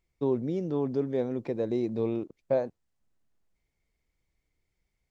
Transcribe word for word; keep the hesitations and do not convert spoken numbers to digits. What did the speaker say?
دول مين؟ دول دول بيعملوا كده ليه دول؟ ف...